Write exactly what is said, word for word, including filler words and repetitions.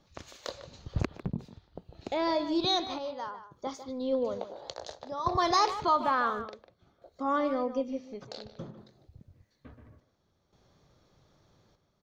Uh, you didn't pay that. That's the new one. No, my legs fall down. Fine, I'll give you fifty.